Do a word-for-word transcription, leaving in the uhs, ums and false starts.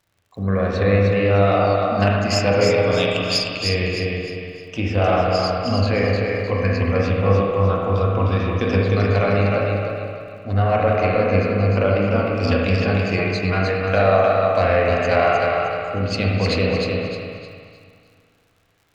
como lo hace hoy en día un artista reggaetonero, que quizás, no sé, por decirlo así, por, por una cosa, por decir que tienes una cara linda, una barra que tienes una cara linda, pues ya piensan que es una letra para dedicar un cien por ciento.